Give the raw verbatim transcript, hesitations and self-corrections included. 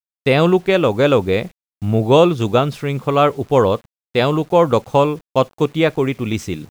তেওঁলোকে লগে লগে মোগল যোগান শৃংখলাৰ ওপৰত তেওঁলোকৰ দখল কটকটীয়া কৰি তুলিছিল।